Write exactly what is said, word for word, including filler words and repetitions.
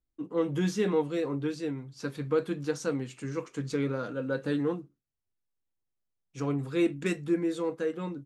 En deuxième, en vrai, en deuxième, ça fait bateau de dire ça, mais je te jure que je te dirais la, la, la Thaïlande. Genre une vraie bête de maison en Thaïlande.